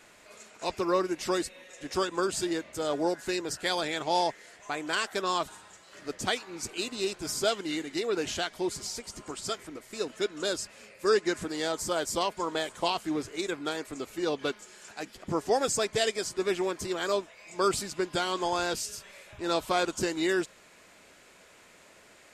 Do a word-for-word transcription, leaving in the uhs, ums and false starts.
up the road to Detroit, Detroit Mercy at uh, world-famous Callahan Hall by knocking off the Titans eighty-eight to seventy in a game where they shot close to sixty percent from the field. Couldn't miss. Very good from the outside. Sophomore Matt Coffey was eight of nine from the field. But a performance like that against a Division One team, I know Mercy's been down the last, you know, five to ten years.